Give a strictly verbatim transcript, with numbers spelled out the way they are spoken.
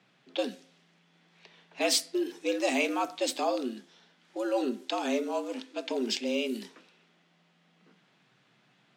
Hesten ville heim att til stallen og lungta heimover med tomsleden.